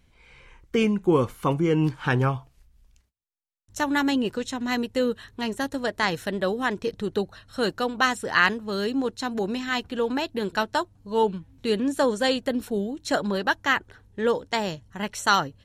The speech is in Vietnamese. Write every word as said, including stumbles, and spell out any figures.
Tin của phóng viên Hà Nho. Trong năm hai nghìn không trăm hai mươi tư, ngành giao thông vận tải phấn đấu hoàn thiện thủ tục khởi công ba dự án với một trăm bốn mươi hai ki lô mét đường cao tốc gồm tuyến Dầu Giây - Tân Phú - Chợ Mới - Bắc Cạn, Lộ Tẻ - Rạch Sỏi,